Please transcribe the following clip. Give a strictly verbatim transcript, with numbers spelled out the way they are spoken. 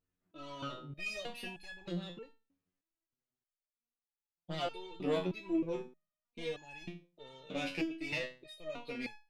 B option क्या बोला था आपने? हाँ, तो द्रौपदी मुर्मू की हमारी राष्ट्रपति है, इसको लॉक कर दिया।